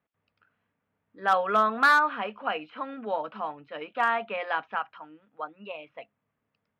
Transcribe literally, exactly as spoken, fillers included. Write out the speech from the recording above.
流浪貓喺葵涌禾塘咀街嘅垃圾桶搵野食